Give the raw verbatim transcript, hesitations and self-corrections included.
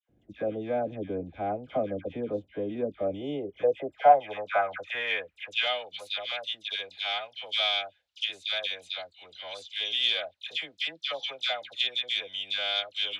ที่จะอนุญาตให้เดินทางเข้าในประเทศออสเตรเลียตอนนี้และติดค้างอยู่ในต่างประเทศเขาเจ้าบ่สามารถที่จะเดินทางเพราะว่าเขตชายแดนสากลของออสเตรเลียจะถูกปิดต่อคนต่างประเทศในเดือนมีนาเพื่อ